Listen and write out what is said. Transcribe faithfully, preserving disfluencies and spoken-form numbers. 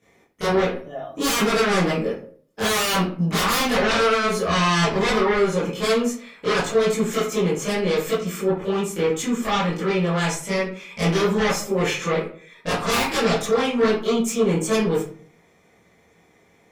They're right. Yeah. yeah, but they're not that good. Um, behind the Oilers, uh, below the Oilers are the Kings. They are twenty-two, fifteen, and ten. They have fifty-four points. They are two, five, and three in the last ten, and they've lost four straight. The Kraken are twenty-one, eighteen, and ten with